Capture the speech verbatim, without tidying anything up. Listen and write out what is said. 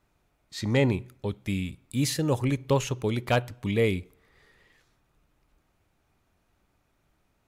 σημαίνει ότι ή σε ενοχλεί τόσο πολύ κάτι που λέει